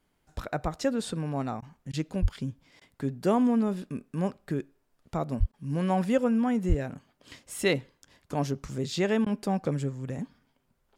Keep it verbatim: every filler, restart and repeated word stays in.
À partir de ce moment-là, j'ai compris que dans mon, mon, que, pardon, mon environnement idéal, c'est quand je pouvais gérer mon temps comme je voulais,